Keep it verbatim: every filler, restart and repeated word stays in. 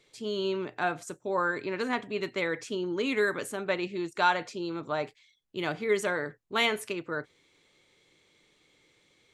team of support. You know, it doesn't have to be that they're a team leader, but somebody who's got a team of like, you know, here's our landscaper.